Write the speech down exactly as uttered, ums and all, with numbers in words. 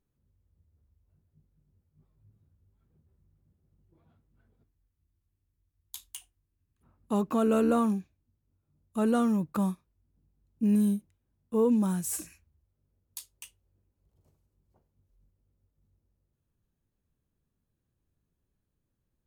ọ̀kan lọlọ́run, ọlọ́run kan ni ó máa sìn.